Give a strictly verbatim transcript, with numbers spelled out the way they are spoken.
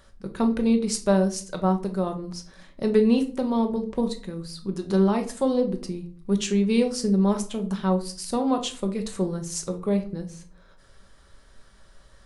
The company dispersed about the gardens and beneath the marble porticos with the delightful liberty which reveals in the master of the house so much forgetfulness of greatness.